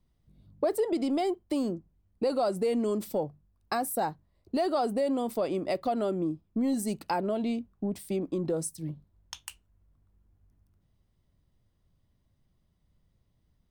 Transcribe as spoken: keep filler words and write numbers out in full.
Wetin be di main thing Lagos dey known for? Answer: Lagos dey known for im economy, music and Nollywood film industry.